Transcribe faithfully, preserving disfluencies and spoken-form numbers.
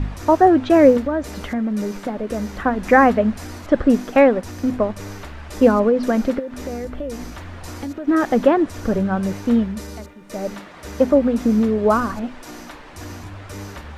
Although Jerry was determinedly set against hard driving to please careless people, he always went a good fair pace, and was not against putting on the scene, as he said, if only he knew why.